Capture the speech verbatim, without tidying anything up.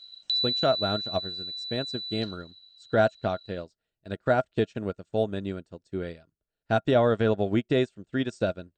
Slingshot Lounge offers an expansive game room, scratch cocktails, and a craft kitchen with a full menu until two a m Happy hour available weekdays from three to seven,